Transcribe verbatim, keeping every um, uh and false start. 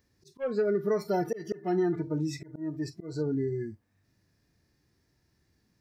Использовали просто эти оппоненты, политические оппоненты использовали